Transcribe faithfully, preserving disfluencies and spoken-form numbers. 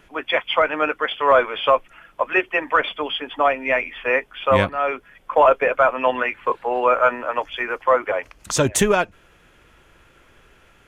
With Jeff Twentyman at Bristol Rovers. So I've, I've lived in Bristol since nineteen eighty-six, so yep. I know quite a bit about the non-league football and, and obviously the pro game. So two out...